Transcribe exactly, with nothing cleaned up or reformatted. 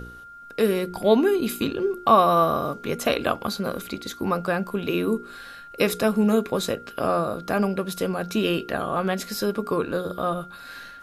øh, grumme i film og bliver talt om og sådan noget, fordi det skulle man gerne kunne leve efter hundrede procent, og der er nogen, der bestemmer diæter, og man skal sidde på gulvet, og